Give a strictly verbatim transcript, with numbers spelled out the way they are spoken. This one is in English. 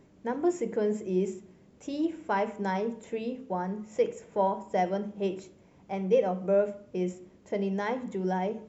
number sequence is T five nine three one six four seven H and date of birth is twenty nine July